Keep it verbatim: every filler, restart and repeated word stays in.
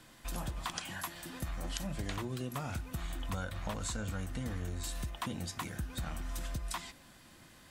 No, it wasn't here. I was trying to figure who was it by. But all it says right there is fitness gear. So